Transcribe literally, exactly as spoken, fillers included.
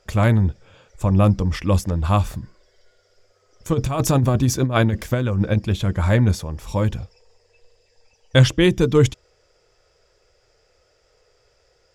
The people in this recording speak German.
kleinen, von Land umschlossenen Hafen. Für Tarzan war dies immer eine Quelle unendlicher Geheimnisse und Freude. Er spähte durch die